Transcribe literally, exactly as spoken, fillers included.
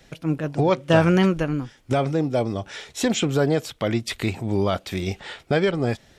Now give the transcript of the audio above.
В этом году. Вот давным-давно. Давным-давно. С тем, чтобы заняться политикой в Латвии. Наверное,